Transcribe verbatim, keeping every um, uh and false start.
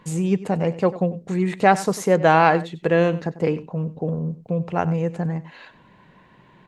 visita, né, que é o convívio que a sociedade branca tem com com com o planeta, né.